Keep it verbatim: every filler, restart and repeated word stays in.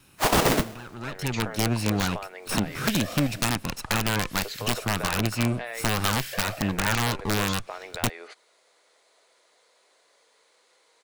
That table gives you like some pretty huge benefits. Either it like just revives you full health back in the battle, or